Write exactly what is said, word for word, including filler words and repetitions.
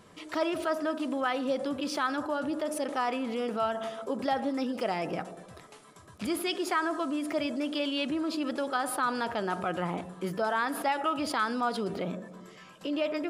खरीफ फसलों की बुआई हेतु किसानों को अभी तक सरकारी ऋण और उपलब्ध नहीं कराया गया, जिससे किसानों को बीज खरीदने के लिए भी मुसीबतों का सामना करना पड़ रहा है। इस दौरान सैकड़ों किसान मौजूद रहे। India twenty